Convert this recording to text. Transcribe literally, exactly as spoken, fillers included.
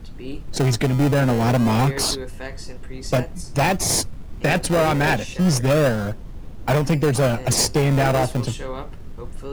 to be. So he's gonna be there in a lot of mocks. Effects and presets. But that's that's where I'm at. If he's there, I don't think there's a, a standout offensive. Show up, hopefully.